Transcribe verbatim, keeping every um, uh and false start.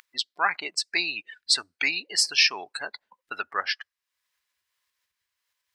is brackets B. So B is the shortcut for the brushed